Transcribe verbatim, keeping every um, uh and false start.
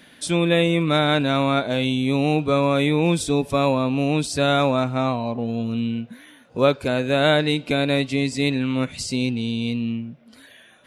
سليمان وأيوب ويوسف وموسى وهارون وكذلك نجزي المحسنين